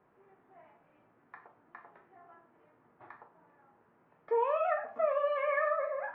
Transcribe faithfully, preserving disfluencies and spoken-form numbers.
Dancing.